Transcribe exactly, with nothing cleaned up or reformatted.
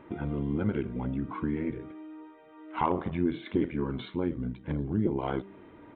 and the limited one you created. How could you escape your enslavement and realize